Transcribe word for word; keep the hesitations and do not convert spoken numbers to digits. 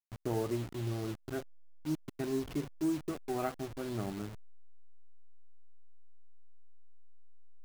Tori, inoltre, indicano il circuito ora con quel nome.